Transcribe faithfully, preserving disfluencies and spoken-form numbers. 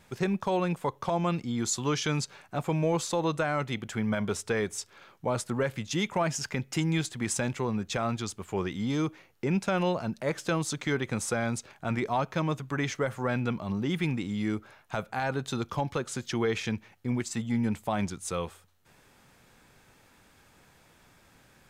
with him calling for common E U solutions and for more solidarity between member states. Whilst the refugee crisis continues to be central in the challenges before the E U, internal and external security concerns and the outcome of the British referendum on leaving the E U have added to the complex situation in which the Union finds itself.